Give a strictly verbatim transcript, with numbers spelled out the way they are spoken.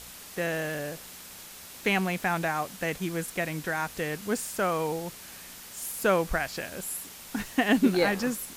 the family found out that he was getting drafted was so, so precious. And yeah. I just,